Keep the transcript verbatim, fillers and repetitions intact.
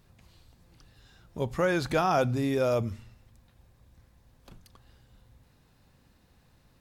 Well, praise God. The um,